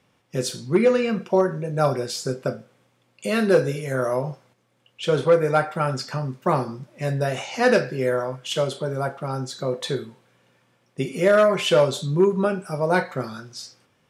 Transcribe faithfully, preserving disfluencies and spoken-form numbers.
It's really important to notice that the end of the arrow shows where the electrons come from, and the head of the arrow shows where the electrons go to. The arrow shows movement of electrons,